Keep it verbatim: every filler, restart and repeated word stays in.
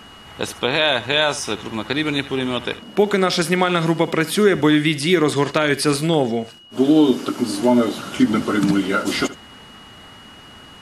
СПГ, ГЕС, крупнокаліберні пулемети. Поки наша знімальна група працює, бойові дії розгортаються знову. Було так зване хлібне перемир'я.